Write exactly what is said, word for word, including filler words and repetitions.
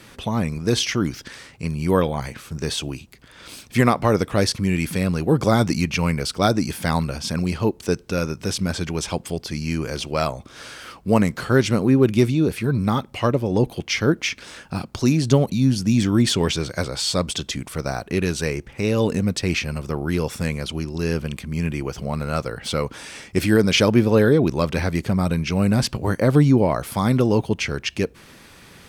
applying this truth in your life this week. If you're not part of the Christ Community family, we're glad that you joined us, glad that you found us, and we hope that uh, that this message was helpful to you as well. One encouragement we would give you, if you're not part of a local church, uh, please don't use these resources as a substitute for that. It is a pale imitation of the real thing as we live in community with one another. So if you're in the Shelbyville area, we'd love to have you come out and join us, but wherever you are, find a local church, get